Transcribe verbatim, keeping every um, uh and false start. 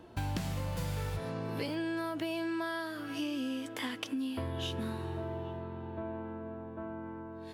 Він обіймав її так ніжно.